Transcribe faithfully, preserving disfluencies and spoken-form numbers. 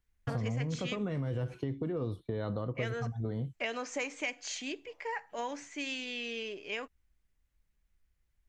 Eu não Nossa, sei se é nunca típica. tomei, mas já fiquei curioso, porque adoro Eu coisa com não, amendoim. eu não sei se é típica ou se eu